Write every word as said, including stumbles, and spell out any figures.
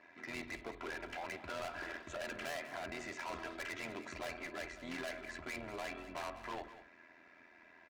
People put at the monitor. So at the back, uh, this is how the packaging looks like. It writes E-Light Screen Light Bar Pro.